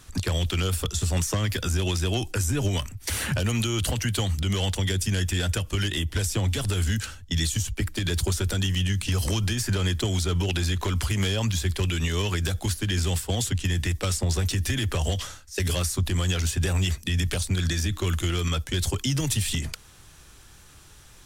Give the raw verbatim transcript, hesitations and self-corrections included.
quarante-neuf soixante-cinq zéro zéro zéro un. Un homme de trente-huit ans demeurant en Gâtine a été interpellé et placé en garde à vue. Il est suspecté d'être cet individu qui rôdait ces derniers temps aux abords des écoles primaires du secteur de Niort et d'accoster les enfants, ce qui n'était pas sans inquiéter les parents. C'est grâce au témoignage de ces derniers et des personnels des écoles que l'homme a pu être identifié.